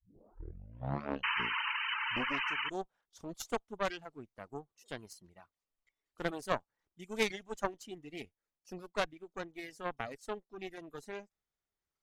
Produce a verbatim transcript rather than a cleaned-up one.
노골적으로 정치적 도발을 하고 있다고 주장했습니다. 그러면서 미국의 일부 정치인들이 중국과 미국 관계에서 말썽꾼이 된 것을